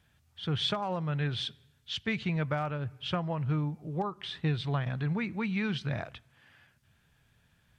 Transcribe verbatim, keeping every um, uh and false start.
So Solomon is speaking about a, someone who works his land, and we, we use that.